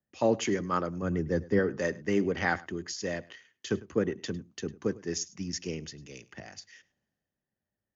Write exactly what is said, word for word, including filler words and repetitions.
paltry amount of money that they're that they would have to accept to put it to to put this these games in Game Pass.